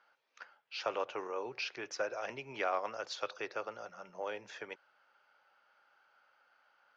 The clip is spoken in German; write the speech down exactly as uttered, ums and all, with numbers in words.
Charlotte Roach gilt seit einigen Jahren als Vertreterin einer neuen feministischen